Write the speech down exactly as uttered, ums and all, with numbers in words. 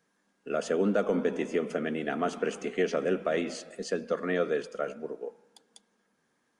La segunda competición femenina más prestigiosa del país es el Torneo de Estrasburgo.